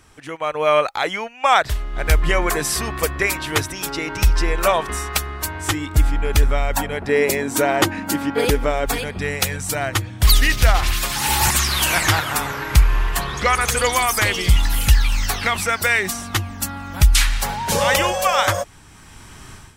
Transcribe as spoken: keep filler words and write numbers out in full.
Joe Manuel, are you mad? And I'm here with a super dangerous D J, D J Loft. See, if you know the vibe, you know they inside. If you know the vibe, you know they inside. Peter! Gone to the wall, baby. Comes and bass. Are you mad?